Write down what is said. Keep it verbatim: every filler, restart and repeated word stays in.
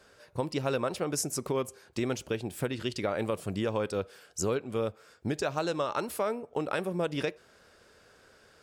kommt die Halle manchmal ein bisschen zu kurz. Dementsprechend völlig richtiger Einwand von dir heute. Sollten wir mit der Halle mal anfangen und einfach mal direkt